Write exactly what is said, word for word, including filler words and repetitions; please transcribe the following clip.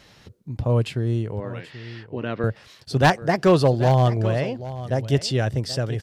poetry or right. whatever. So that, that goes a long that way. A long that way. Gets you, I think, seventy-five